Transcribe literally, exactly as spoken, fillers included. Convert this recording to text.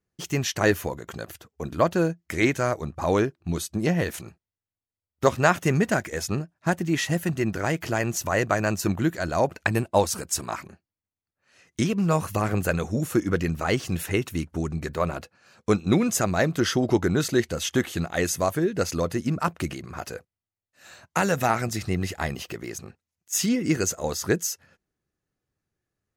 den Stall vorgeknöpft und Lotte, Greta und Paul mussten ihr helfen. Doch nach dem Mittagessen hatte die Chefin den drei kleinen Zweibeinern zum Glück erlaubt, einen Ausritt zu machen. Eben noch waren seine Hufe über den weichen Feldwegboden gedonnert, und nun zermalmte Schoko genüsslich das Stückchen Eiswaffel, das Lotte ihm abgegeben hatte. Alle waren sich nämlich einig gewesen. Ziel ihres Ausritts